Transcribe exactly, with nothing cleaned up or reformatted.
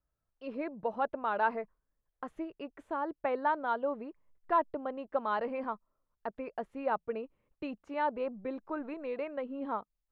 ਇਹ ਬਹੁਤ ਮਾੜਾ ਹੈ! ਅਸੀਂ ਇੱਕ ਸਾਲ ਪਹਿਲਾਂ ਨਾਲੋਂ ਵੀ ਘੱਟ ਮਨੀ ਕਮਾ ਰਹੇ ਹਾਂ ਅਤੇ ਅਸੀਂ ਆਪਣੇ ਟੀਚਿਆਂ ਦੇ ਬਿਲਕੁਲ ਵੀ ਨੇੜੇ ਨਹੀਂ ਹਾਂ।